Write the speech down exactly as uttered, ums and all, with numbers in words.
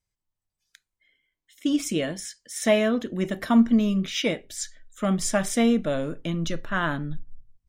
Theseus sailed with accompanying ships from Sasebo in Japan.